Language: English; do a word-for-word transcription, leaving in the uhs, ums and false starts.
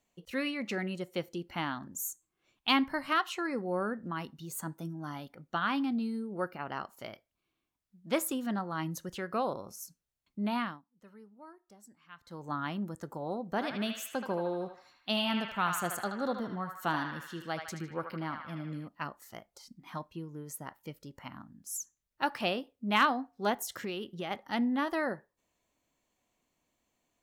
through your journey to fifty pounds. And perhaps your reward might be something like buying a new workout outfit. This even aligns with your goals. Now, the reward doesn't have to align with the goal, but it makes the goal and the process a little bit more fun if you'd like to be working out in a new outfit and help you lose that fifty pounds. Okay, now let's create yet another